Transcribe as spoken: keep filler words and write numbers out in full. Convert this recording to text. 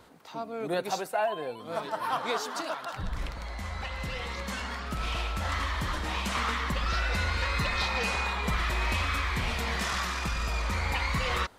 탑을 우리가 탑을 시... 쌓아야 돼요. 네, 이게 쉽지가 않잖아요.